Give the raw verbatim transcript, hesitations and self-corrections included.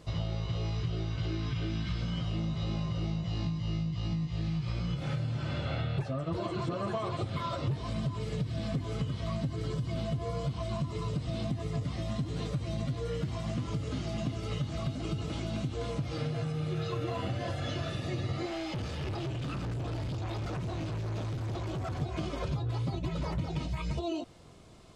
Turn them up, turn them up.